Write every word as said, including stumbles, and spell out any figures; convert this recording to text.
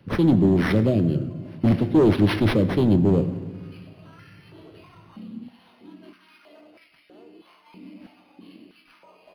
Сообщение было задание, или какое свести сообщение было?